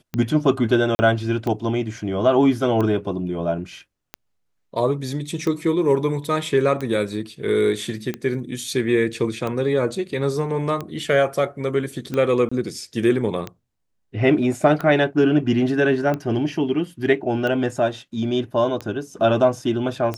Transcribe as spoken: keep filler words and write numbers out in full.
Bütün fakülteden öğrencileri toplamayı düşünüyorlar. O yüzden orada yapalım diyorlarmış. Abi bizim için çok iyi olur. Orada muhtemelen şeyler de gelecek. Ee, şirketlerin üst seviye çalışanları gelecek. En azından ondan iş hayatı hakkında böyle fikirler alabiliriz. Gidelim ona. Hem insan kaynaklarını birinci dereceden tanımış oluruz. Direkt onlara mesaj, e-mail falan atarız. Aradan sıyrılma şansı